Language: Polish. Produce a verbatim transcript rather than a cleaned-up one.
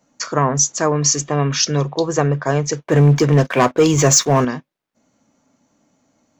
schron z całym systemem sznurków zamykających prymitywne klapy i zasłony.